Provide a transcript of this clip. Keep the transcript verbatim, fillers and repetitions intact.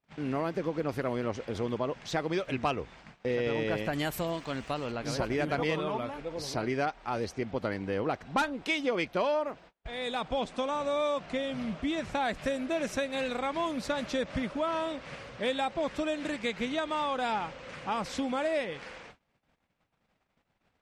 Normalmente Coque no cierra muy bien los, el segundo palo. Se ha comido el palo. Eh, un castañazo con el palo en la cabeza. Salida también, salida a destiempo también de Oblak. Banquillo, Víctor. El apostolado que empieza a extenderse en el Ramón Sánchez Pizjuán. El apóstol Enrique que llama ahora a Soumaré.